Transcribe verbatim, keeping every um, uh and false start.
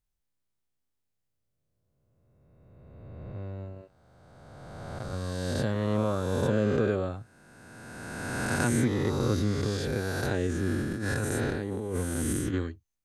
ちなみにまあコメントでは「あすぎ個人としては合図なさいもろが強い」